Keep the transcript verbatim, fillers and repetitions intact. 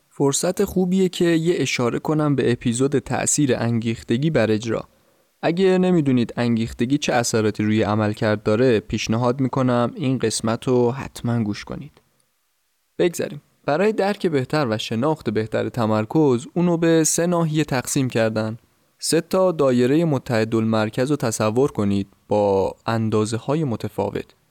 فرصت خوبیه که یه اشاره کنم به اپیزود تأثیر انگیختگی بر اجرا. اگه نمیدونید انگیختگی چه اثراتی روی عملکرد داره، پیشنهاد میکنم این قسمت رو حتما گوش کنید. بگذاریم. برای درک بهتر و شناخت بهتر تمرکز، اونو به سه ناحیه تقسیم کردن. سه تا دایره متحدالمرکز رو تصور کنید با اندازه‌های متفاوت.